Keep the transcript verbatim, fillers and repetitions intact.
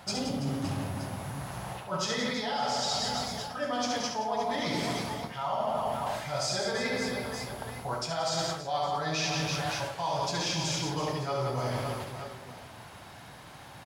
Or J B S, pretty much controlling B. How? Passivity or tacit cooperation of politicians who look the other way.